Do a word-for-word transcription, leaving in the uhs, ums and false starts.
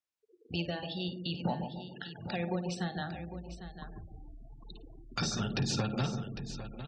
Bidhaa hii ipo. Karibuni sana. Karibuni sana. Asante sana. Asante sana.